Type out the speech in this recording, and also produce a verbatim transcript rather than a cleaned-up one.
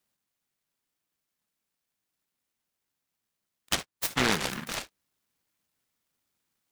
そうなんだ。